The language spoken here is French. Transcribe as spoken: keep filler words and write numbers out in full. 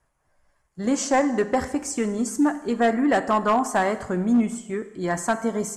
L'échelle de perfectionnisme évalue la tendance à être minutieux et à s'intéresser